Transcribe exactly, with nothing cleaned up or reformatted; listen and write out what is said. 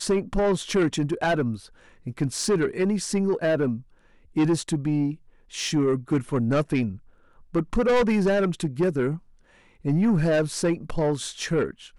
Saint Paul's church into atoms and consider any single atom, it is to be sure good for nothing. But put all these atoms together, and you have Saint Paul's church.